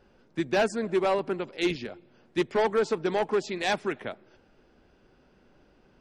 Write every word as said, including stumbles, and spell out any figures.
the dazzling development of Asia, the progress of democracy in Africa,